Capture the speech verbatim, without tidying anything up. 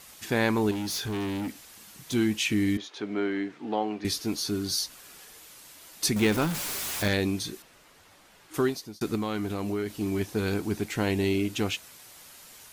families who do choose to move long distances together. And for instance, at the moment, I'm working with a with a trainee, Josh